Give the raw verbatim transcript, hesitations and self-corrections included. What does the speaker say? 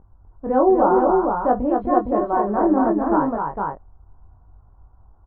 रउआ सभेच्या सर्वांना नमस्कार।